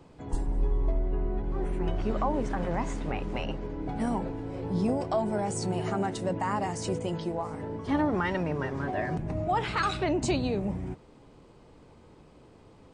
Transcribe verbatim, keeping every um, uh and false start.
Oh, Frank, you always underestimate me. No, you overestimate how much of a badass you think you are. Kind of reminded me of my mother. What happened to you?